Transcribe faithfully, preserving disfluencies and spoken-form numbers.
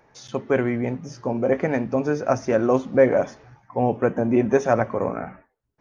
supervivientes convergen entonces hacia Las Vegas como pretendientes a la corona.